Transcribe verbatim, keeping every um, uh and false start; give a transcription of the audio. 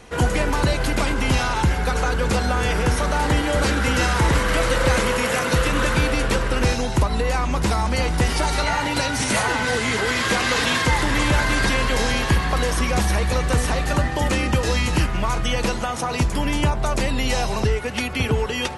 ਤੂਗੇ ਮਾਰੇ ਕੀ ਪੈਂਦੀਆਂ ਕਰਦਾ ਜੋ ਗੱਲਾਂ ਇਹ ਸਦਾ ਨਹੀਂ ਰਹਿੰਦੀਆਂ ਜਦ ਚਾਹੀਦੀ ਜੰਗ ਜ਼ਿੰਦਗੀ ਦੀ ਜਿੱਤਣੇ ਨੂੰ ਪੱਲਿਆ ਮਕਾਮ ਇੱਥੇ ਸ਼ਕਲਾਂ ਨਹੀਂ ਲੈਂਦੀਆਂ ਹੋਈ ਹੋਈ ਗੱਲ ਦੀ ਦੁਨੀਆ ਦੀ ਚੇਂਜ ਹੋਈ ਪੱਲੇ ਸੀਗਾ ਸਾਈਕਲ ਤੇ ਸਾਈਕਲ ਤੋਂ ਰੇਂਜ ਹੋਈ ਮਾਰਦੀ ਐ ਗੱਲਾਂ ਸਾਲੀ ਦੁਨੀਆ ਤਾਂ ਵੇਲੀ ਐ ਹੁਣ ਦੇਖ ਜੀਟੀ ਰੋਡ